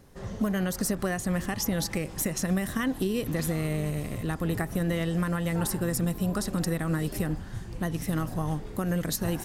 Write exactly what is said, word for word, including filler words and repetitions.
Bueno, no es que se pueda asemejar, sino es que se asemejan y desde la publicación del Manual Diagnóstico de D S M cinco se considera una adicción, la adicción al juego, con el resto de adicciones.